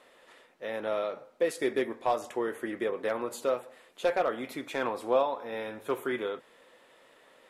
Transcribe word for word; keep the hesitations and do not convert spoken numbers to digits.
and uh, basically a big repository for you to be able to download stuff. Check out our YouTube channel as well, and feel free to